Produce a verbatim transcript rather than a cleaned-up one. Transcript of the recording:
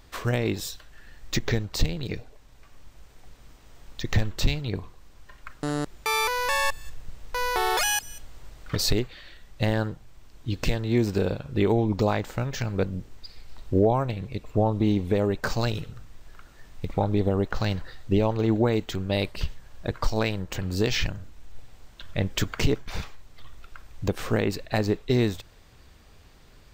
Praise. To continue. To continue. You see? And you can use the, the old glide function, but warning, it won't be very clean. It won't be very clean. The only way to make a clean transition and to keep the phrase as it is